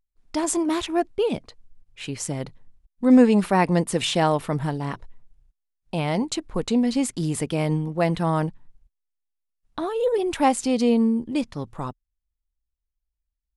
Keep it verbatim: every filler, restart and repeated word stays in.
"Doesn't matter a bit," she said, removing fragments of shell from her lap. And, to put him at his ease again, went on, "Are you interested in little props?"